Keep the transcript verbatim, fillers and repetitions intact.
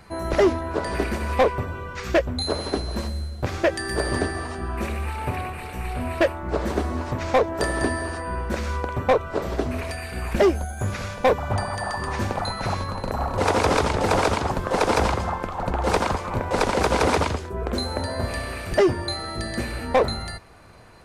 哎，好，嘿，嘿，嘿，好，好，哎，好。哎，好。